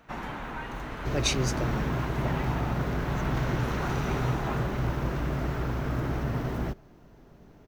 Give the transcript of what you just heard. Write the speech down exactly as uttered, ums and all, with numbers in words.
But she's gone.